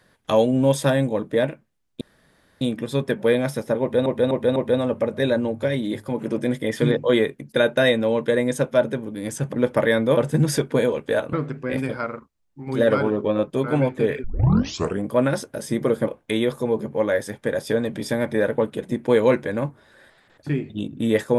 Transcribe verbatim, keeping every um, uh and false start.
aún no saben golpear. Incluso te pueden hasta estar golpeando, golpeando, golpeando, golpeando en la parte de la nuca y es como que tú tienes que decirle, Sí, oye, trata de no golpear en esa parte porque en esa parte lo esparreando, aparte no se puede golpear, pero ¿no? te pueden Es co- dejar muy claro, porque mal. cuando tú como Realmente, que se arrinconas, así por ejemplo, ellos como que por la desesperación empiezan a tirar cualquier tipo de golpe, ¿no? sí. Y, y es como